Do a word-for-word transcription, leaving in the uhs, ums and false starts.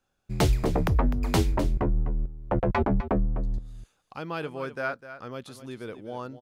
I might avoid that. I might just leave it at one.